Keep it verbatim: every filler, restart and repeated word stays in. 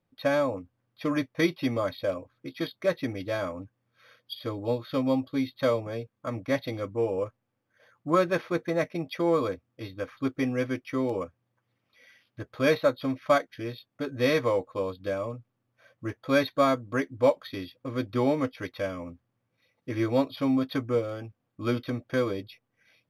town to repeating myself. It's just getting me down. So will someone please tell me, I'm getting a bore, where the flipping hecking Chorley is the flipping River Chore. The place had some factories, but they've all closed down, replaced by brick boxes of a dormitory town. If you want somewhere to burn, loot and pillage,